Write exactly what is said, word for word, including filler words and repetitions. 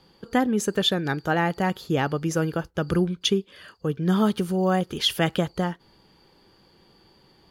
Természetesen nem találták, hiába bizonygatta Brumcsi, hogy nagy volt és fekete.